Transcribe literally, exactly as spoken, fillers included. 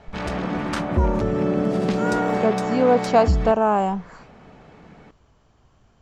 годзилла часть вторая